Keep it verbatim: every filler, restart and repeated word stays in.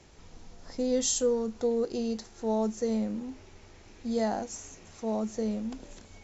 He should do it for them. Yes, for them.